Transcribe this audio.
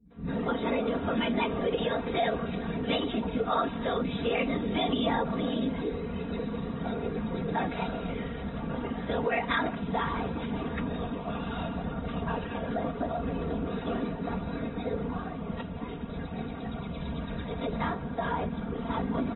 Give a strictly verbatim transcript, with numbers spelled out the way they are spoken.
For my next video too. Make sure to also share this video, please. Okay. So we're outside. Okay, let's put this is outside. We have one.